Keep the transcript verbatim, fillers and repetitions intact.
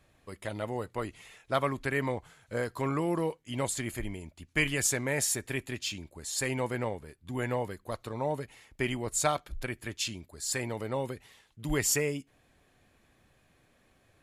e Cannavò, e poi la valuteremo eh, con loro. I nostri riferimenti per gli sms tre tre cinque sei nove nove due nove quattro nove, per i WhatsApp tre tre cinque sei nove nove due sei